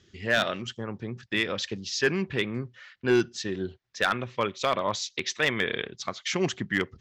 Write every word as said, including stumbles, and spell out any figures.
her, og nu skal jeg have nogle penge for det, og skal de sende penge ned til, til andre folk, så er der også ekstreme transaktionsgebyr på